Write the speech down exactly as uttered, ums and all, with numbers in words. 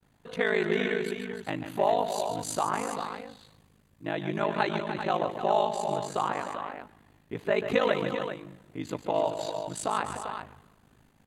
military leaders and false messiahs. Now, you know how you can tell a false messiah. If they kill him, he's a false messiah.